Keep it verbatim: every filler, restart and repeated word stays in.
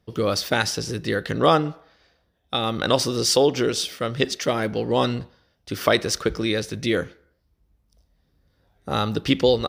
will go as fast as the deer can run. Um, and also the soldiers from his tribe will run to fight as quickly as the deer. Um, the people